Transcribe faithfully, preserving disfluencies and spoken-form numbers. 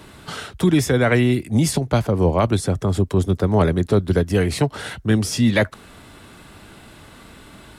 Tous les salariés n'y sont pas favorables. Certains s'opposent notamment à la méthode de la direction, même si la